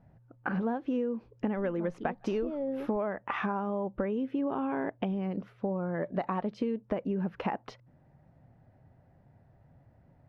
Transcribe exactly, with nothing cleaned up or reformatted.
I love you, and I really I respect you, you for how brave you are and for the attitude that you have kept.